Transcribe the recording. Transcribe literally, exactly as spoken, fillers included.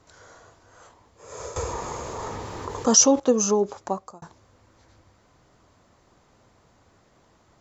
пошел ты в жопу пока